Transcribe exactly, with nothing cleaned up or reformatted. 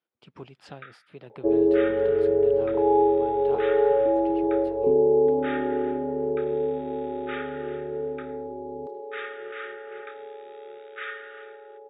Die Polizei ist weder gewillt noch dazu in der Lage, mit meinen Daten vernünftig umzugehen.